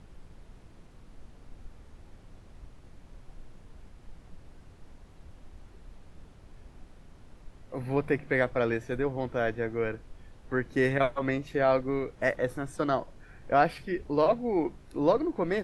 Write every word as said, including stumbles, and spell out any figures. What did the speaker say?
Eu vou ter que pegar pra ler, você deu vontade agora. Porque realmente é algo. É, é sensacional. Eu acho que logo, logo no começo.